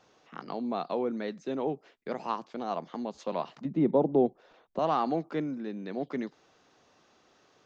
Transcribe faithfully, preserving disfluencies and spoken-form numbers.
يعني هم اول ما يتزنقوا يروحوا عاطفين على محمد صلاح. دي دي برضه طالعه، ممكن لان ممكن